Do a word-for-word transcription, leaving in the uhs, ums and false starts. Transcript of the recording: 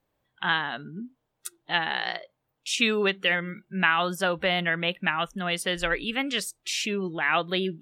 um, uh, chew with their mouths open or make mouth noises or even just chew loudly